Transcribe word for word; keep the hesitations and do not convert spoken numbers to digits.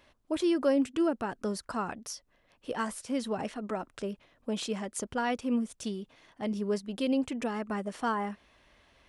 "What are you going to do about those cards?" he asked his wife abruptly when she had supplied him with tea and he was beginning to dry by the fire.